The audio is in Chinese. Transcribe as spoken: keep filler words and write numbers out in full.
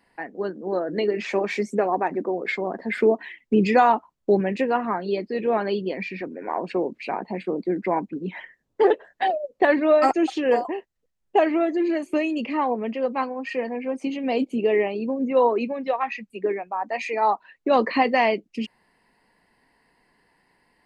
我我那个时候实习的老板就跟我说，他说你知道我们这个行业最重要的一点是什么吗？我说我不知道。他说就是装逼。他说就是他说就是所以你看我们这个办公室，他说其实没几个人，一共就一共就二十几个人吧，但是要又要开在就是